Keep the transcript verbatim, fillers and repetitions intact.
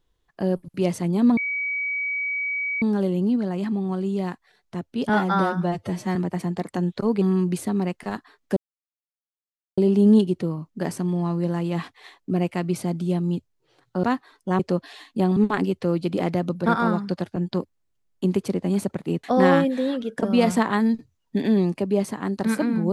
Eh, biasanya mengelilingi wilayah Mongolia, tapi ada Heeh. batasan-batasan tertentu yang bisa mereka kelilingi gitu. Gak semua wilayah mereka bisa diami apa lah itu yang emak gitu. Jadi ada beberapa Heeh. waktu tertentu. Inti ceritanya seperti itu. Oh, Nah, intinya gitu. kebiasaan mm-mm, kebiasaan Mm-mm. tersebut